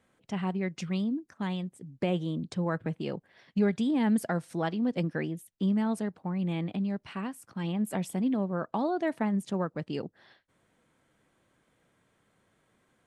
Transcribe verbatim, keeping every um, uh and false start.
to have your dream clients begging to work with you. Your D Ms are flooding with inquiries, emails are pouring in, and your past clients are sending over all of their friends to work with you.